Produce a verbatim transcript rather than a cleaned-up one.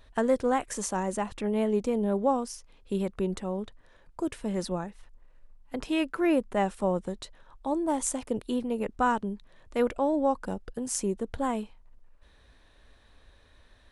A little exercise after an early dinner was, he had been told, good for his wife, and he agreed therefore that, on their second evening at Baden, they would all walk up and see the play.